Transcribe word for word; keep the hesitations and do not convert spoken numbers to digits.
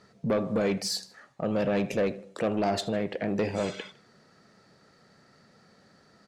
Bug bites on my right leg from last night and they hurt.